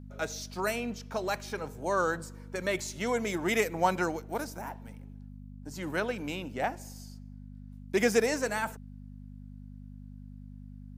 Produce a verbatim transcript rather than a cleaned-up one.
a strange collection of words that makes you and me read it and wonder, what does that mean? Does he really mean yes? Because it is an affirmation.